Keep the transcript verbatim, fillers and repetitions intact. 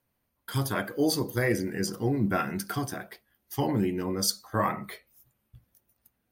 Kottak also plays in his own band Kottak, formerly known as Krank.